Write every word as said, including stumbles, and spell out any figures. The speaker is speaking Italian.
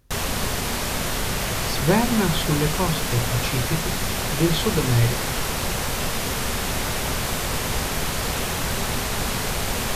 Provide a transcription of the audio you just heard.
Sverna sulle coste pacifiche del Sud America.